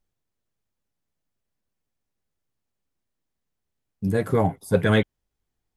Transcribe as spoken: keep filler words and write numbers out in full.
D'accord. Ça permet